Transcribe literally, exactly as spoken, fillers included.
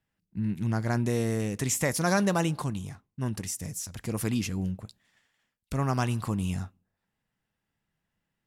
una grande tristezza, una grande malinconia, non tristezza, perché ero felice comunque, però una malinconia.